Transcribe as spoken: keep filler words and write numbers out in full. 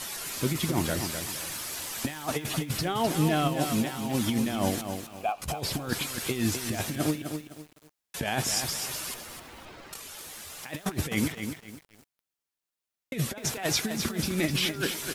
We'll get you going, guys. Now, if you don't know, now you know that Pulse merch is definitely best at everything. It's best at screen printing and shirt